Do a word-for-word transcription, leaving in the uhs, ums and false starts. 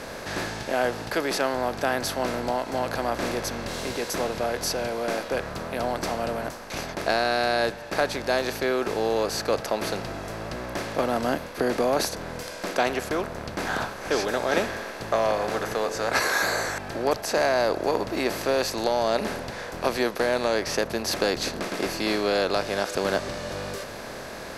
you know, it could be someone like Dane Swan who might, might come up and get some, he gets a lot of votes, so, uh, but, you know, I want Tomo to win it. Uh, Patrick Dangerfield or Scott Thompson? Well done, mate. Very biased. Dangerfield? He'll win it, won't he? Oh, I would have thought so. What, uh, what would be your first line of your Brownlow acceptance speech if you were lucky enough to win it?